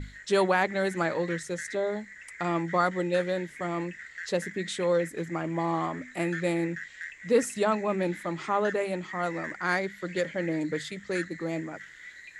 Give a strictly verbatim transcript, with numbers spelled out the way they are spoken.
Jill Wagner is my older sister. Um, Barbara Niven from Chesapeake Shores is my mom. And then this young woman from Holiday in Harlem, I forget her name, but she played the grandmother.